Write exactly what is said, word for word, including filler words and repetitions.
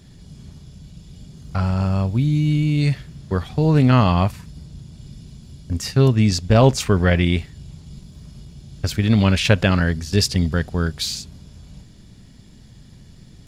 Uh, we were holding off until these belts were ready because we didn't want to shut down our existing brickworks.